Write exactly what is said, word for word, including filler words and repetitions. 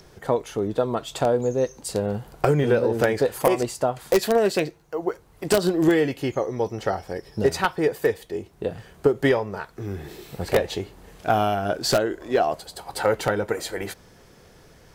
Cultural, you've done much towing with it? Uh, Only little things. A bit farmy it's, stuff? It's one of those things, it doesn't really keep up with modern traffic. No. It's happy at fifty, yeah. but beyond that, mm, okay. sketchy. Uh, so yeah, I'll just I'll tow a trailer, but it's really